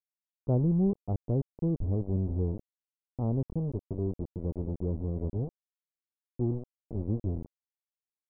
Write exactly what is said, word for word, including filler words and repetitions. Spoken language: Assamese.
কালি মোৰ আটাইতকৈ ভাল বন্ধুৱে আন এখন দেশলৈ গুচি যাবলগীয়া হোৱাৰ বাবে ফুল এৰি গ'ল।